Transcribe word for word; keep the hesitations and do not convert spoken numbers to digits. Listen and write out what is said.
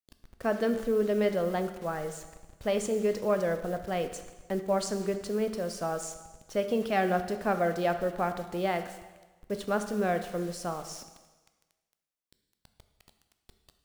Cut them through the middle lengthwise, place in good order upon a plate, and pour some good tomato sauce, taking care not to cover the upper part of the eggs, which must emerge from the sauce.